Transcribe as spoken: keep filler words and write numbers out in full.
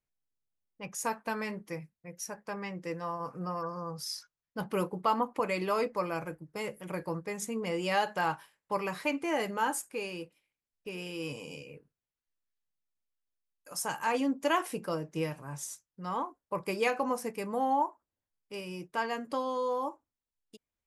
Exactamente, exactamente. No, nos, nos preocupamos por el hoy, por la recupe- recompensa inmediata, por la gente además que, que, o sea, hay un tráfico de tierras, ¿no? Porque ya como se quemó, eh, talan todo